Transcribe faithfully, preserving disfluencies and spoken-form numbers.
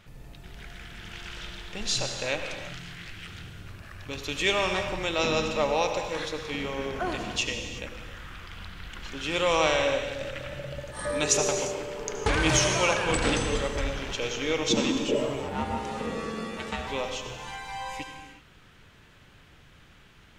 Pensa a te, questo giro non è come l'altra volta che ero stato io deficiente. Questo giro è... non è stata colpa. Non mi assumo la colpa di quello che è appena successo. Io ero salito su quello. Cosa so.